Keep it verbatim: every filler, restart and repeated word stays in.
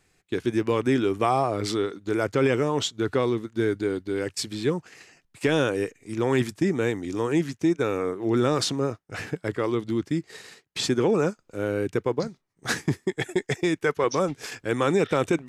qui a fait déborder le vase de la tolérance de, Call of, de, de, de Activision. Puis quand ils l'ont invité même, ils l'ont invité dans, au lancement à Call of Duty. Puis c'est drôle, hein? Euh, elle était pas bonne. Elle était pas bonne. Elle m'en est tenté de